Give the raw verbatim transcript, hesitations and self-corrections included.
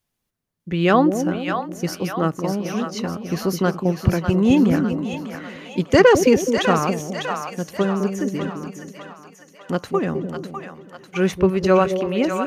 Bijące jest oznaką życia, jest oznaką pragnienia. I teraz jest czas na Twoją decyzję. Na Twoją. Żebyś powiedziała, kim jesteś.